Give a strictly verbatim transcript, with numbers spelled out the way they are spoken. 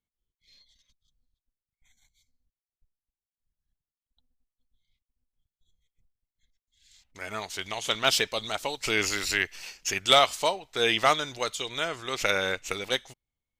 Mais non, c'est non seulement c'est pas de ma faute, c'est c'est c'est c'est de leur faute. Euh, Ils vendent une voiture neuve, là, ça, ça devrait coûter.